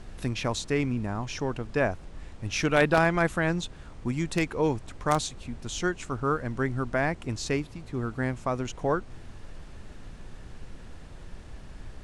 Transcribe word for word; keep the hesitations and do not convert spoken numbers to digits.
Nothing shall stay me now, short of death. And should I die, my friends, will you take oath to prosecute the search for her and bring her back in safety to her grandfather's court?